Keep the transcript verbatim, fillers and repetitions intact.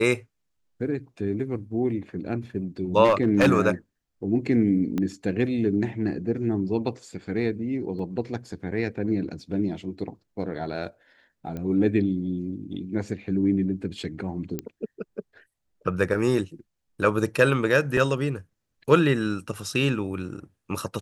ايه؟ فرقة ليفربول في الأنفيلد، الله، وممكن حلو ده. وممكن نستغل إن إحنا قدرنا نظبط السفرية دي، وأظبط لك سفرية تانية لأسبانيا عشان تروح تتفرج على على ولاد ال- الناس الحلوين اللي أنت بتشجعهم دول. طب ده جميل. لو بتتكلم بجد يلا بينا. قول لي التفاصيل والمخططات